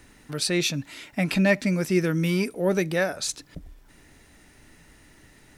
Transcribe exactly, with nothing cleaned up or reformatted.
conversation and connecting with either me or the guest.